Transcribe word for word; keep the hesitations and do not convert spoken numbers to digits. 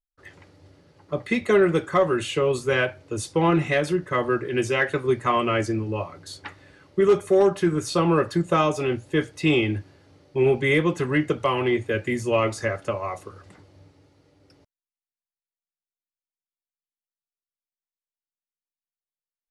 A peek under the covers shows that the spawn has recovered and is actively colonizing the logs. We look forward to the summer of two thousand fifteen when we'll be able to reap the bounty that these logs have to offer.